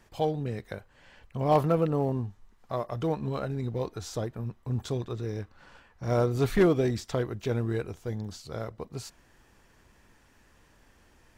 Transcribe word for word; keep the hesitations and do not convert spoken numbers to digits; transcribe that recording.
poll maker. Now I've never known, I don't know anything about this site un, until today. Uh, there's a few of these type of generator things, uh, but this